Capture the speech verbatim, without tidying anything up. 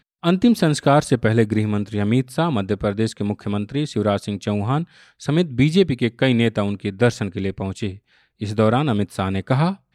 अंतिम संस्कार से पहले गृह मंत्री अमित शाह, मध्य प्रदेश के मुख्यमंत्री शिवराज सिंह चौहान समेत बीजेपी के कई नेता उनके दर्शन के लिए पहुंचे। इस दौरान अमित शाह ने कहा,